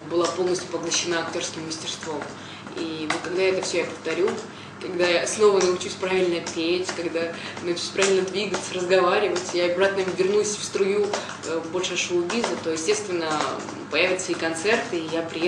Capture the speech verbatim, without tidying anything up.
была полностью поглощена актерским мастерством. И вот когда это все я повторю, когда я снова научусь правильно петь, когда научусь правильно двигаться, разговаривать, я обратно вернусь в струю больше шоу-биза, то, естественно, появятся и концерты, и я приеду.